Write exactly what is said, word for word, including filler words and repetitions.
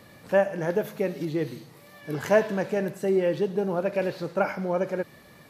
فالهدف كان إيجابي. الخاتمة كانت سيئة جدا، وهذاك علاش نترحم وهذاك علاش